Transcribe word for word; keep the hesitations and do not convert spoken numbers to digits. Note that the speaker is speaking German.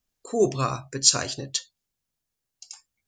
Cobra bezeichnet.